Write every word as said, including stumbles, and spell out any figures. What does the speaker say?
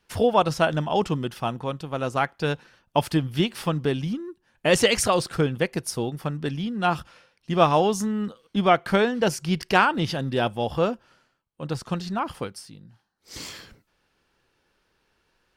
froh war, dass er in einem Auto mitfahren konnte, weil er sagte, auf dem Weg von Berlin, er ist ja extra aus Köln weggezogen, von Berlin nach Lieberhausen über Köln, das geht gar nicht an der Woche. Und das konnte ich nachvollziehen.